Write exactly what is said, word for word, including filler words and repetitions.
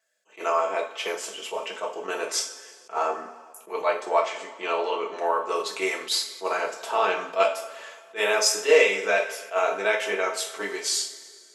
You know, I've had a chance to just watch a couple minutes. Um, would like to watch, you know, a little bit more of those games when I have the time, but they announced today that uh, they'd actually announced previous